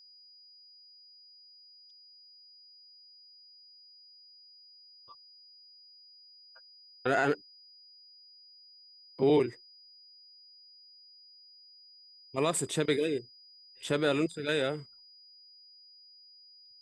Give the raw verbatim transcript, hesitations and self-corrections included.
انا انا قول. خلاص تشابي جاي. تشابي الونسو جاي اه.